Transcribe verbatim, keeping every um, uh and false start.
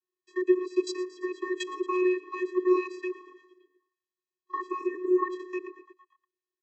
Forgiveness of sins, resurrection of the body, life everlasting. Our Father, who art in heaven,